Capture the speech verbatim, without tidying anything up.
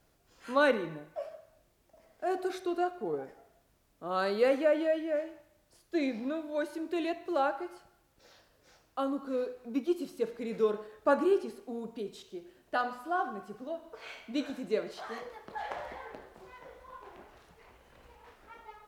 Марина, это что такое? Ай-яй-яй-яй-яй, стыдно в восемь-то лет плакать. А ну-ка, бегите все в коридор, погрейтесь у печки. Там славно, тепло. Бегите, девочки.